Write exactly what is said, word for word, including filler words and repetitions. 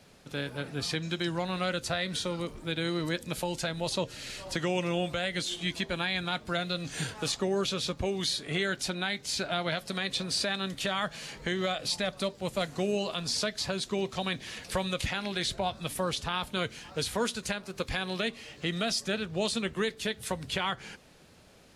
They, they, they seem to be running out of time, so they do. We're waiting the full-time whistle to go in our own bag. As you keep an eye on that, Brendan. The scores, I suppose, here tonight. Uh, we have to mention Senan Carr, who uh, stepped up with a goal and six. His goal coming from the penalty spot in the first half. Now, his first attempt at the penalty, he missed it. It wasn't a great kick from Carr.